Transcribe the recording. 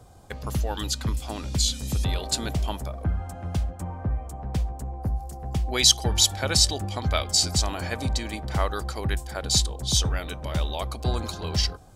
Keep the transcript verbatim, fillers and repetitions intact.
performance components for the ultimate pump out. Waste Corp's pedestal pump out sits on a heavy-duty powder-coated pedestal surrounded by a lockable enclosure.